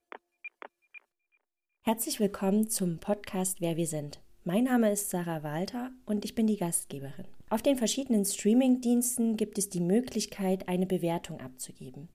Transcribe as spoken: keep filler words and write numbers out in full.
Herzlich willkommen zum Podcast Wer wir sind. Mein Name ist Sarah Walter und ich bin die Gastgeberin. Auf den verschiedenen Streaming-Diensten gibt es die Möglichkeit, eine Bewertung abzugeben.